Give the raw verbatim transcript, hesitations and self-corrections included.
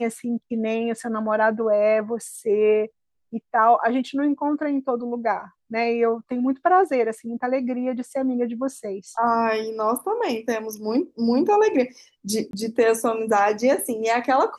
assim que nem o seu namorado é, você e tal, a gente não encontra em todo lugar, né? E eu tenho muito prazer, assim, muita alegria de ser amiga de vocês. Ai, nós também temos muito, muita alegria de, de ter a sua amizade, e assim, é aquela